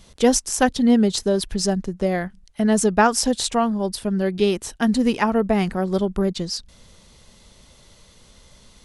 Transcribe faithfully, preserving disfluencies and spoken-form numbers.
just such an image those presented there, and as about such strongholds from their gates unto the outer bank are little bridges.